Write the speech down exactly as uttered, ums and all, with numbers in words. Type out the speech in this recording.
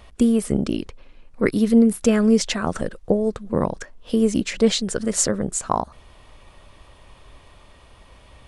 These, indeed, were even in Stanley's childhood old-world, hazy traditions of the servants' hall.